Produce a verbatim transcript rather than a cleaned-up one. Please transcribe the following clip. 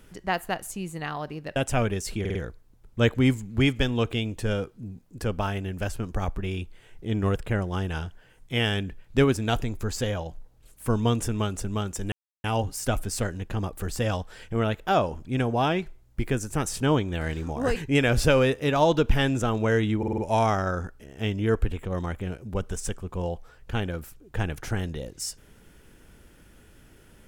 That's that seasonality. That That's how it is here. Like we've we've been looking to to buy an investment property in North Carolina, and there was nothing for sale for months and months and months, and now stuff is starting to come up for sale, and we're like, oh, you know why? Because it's not snowing there anymore. Like, you know, so it, it all depends on where you are in your particular market, what the cyclical kind of kind of trend is.